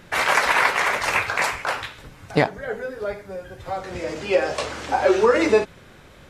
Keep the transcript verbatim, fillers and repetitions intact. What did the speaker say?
Yeah. I really like the, the talk and the idea. I worry that